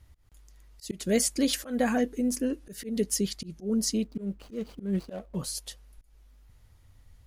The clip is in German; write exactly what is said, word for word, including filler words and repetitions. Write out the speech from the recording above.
Südwestlich von der Halbinsel befindet sich die Wohnsiedlung Kirchmöser Ost.